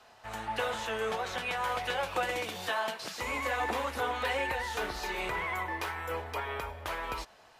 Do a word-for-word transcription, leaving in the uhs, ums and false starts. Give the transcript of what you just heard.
都是我想要的回答，心跳不同每个瞬息。